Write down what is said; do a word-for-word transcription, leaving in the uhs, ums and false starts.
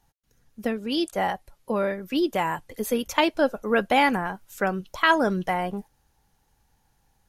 The Reedap or Reedap is a type of Rabana from Palembang.